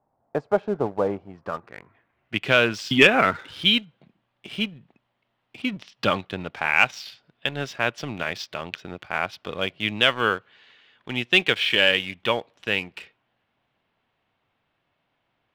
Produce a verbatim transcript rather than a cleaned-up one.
especially the way he's dunking. Because yeah, he he he's dunked in the past and has had some nice dunks in the past, but like you never, when you think of Shai, you don't think